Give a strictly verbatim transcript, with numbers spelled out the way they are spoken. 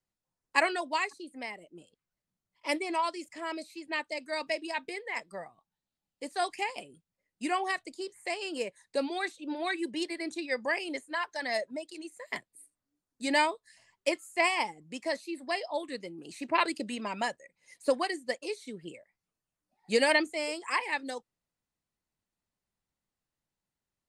I don't know why she's mad at me. And then all these comments, she's not that girl. Baby, I've been that girl. It's okay. You don't have to keep saying it. The more she, more you beat it into your brain, it's not going to make any sense. You know, it's sad because she's way older than me. She probably could be my mother. So what is the issue here? You know what I'm saying? I have no